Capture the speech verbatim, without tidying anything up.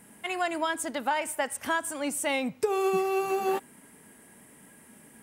Anyone who wants a device that's constantly saying, duh,